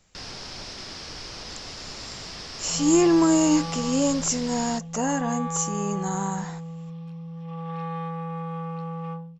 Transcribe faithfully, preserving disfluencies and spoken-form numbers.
фильмы квентина тарантино